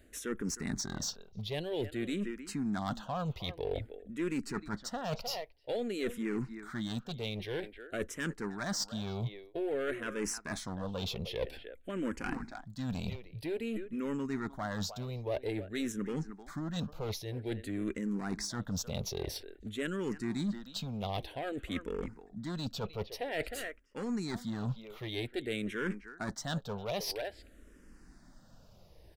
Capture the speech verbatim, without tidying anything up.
circumstances. General duty to not harm people. Duty to protect only if you create the danger, attempt to rescue, or have a special relationship. One more time. Duty. Duty normally requires doing what a reasonable, prudent person would do in like circumstances. General duty to not harm people. Duty to protect only if you create the danger, attempt to rescue,